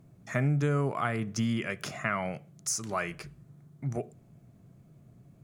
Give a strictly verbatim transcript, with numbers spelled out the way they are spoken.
Nintendo I D account, like, w-